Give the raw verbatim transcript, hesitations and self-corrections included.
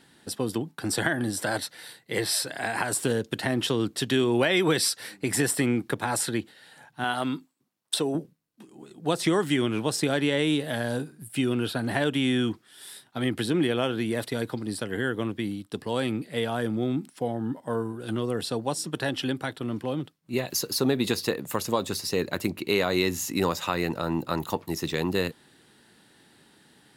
I suppose the concern is that it uh, has the potential to do away with existing capacity. Um, so what's your view on it? What's the I D A uh, view on it? And how do you, I mean, presumably a lot of the F D I companies that are here are going to be deploying A I in one form or another. So what's the potential impact on employment? Yeah, so, so maybe just to, first of all, just to say, I think A I is, you know, it's high on, on, on companies' agenda.